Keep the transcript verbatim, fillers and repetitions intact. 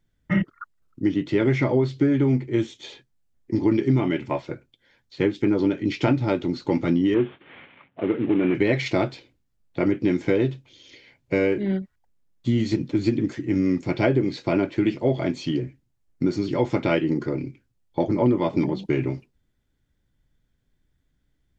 Militärische Ausbildung ist im Grunde immer mit Waffe. Selbst wenn da so eine Instandhaltungskompanie ist, also im Grunde eine Werkstatt, da mitten im Feld, äh, Mhm. die sind, sind im, im Verteidigungsfall natürlich auch ein Ziel. Müssen sich auch verteidigen können. Brauchen auch eine Mhm. Waffenausbildung.